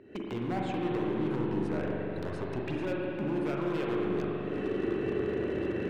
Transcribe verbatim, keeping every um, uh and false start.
est mentionné dans le livre d'Ésaïe. Dans cet épisode, nous allons y revenir.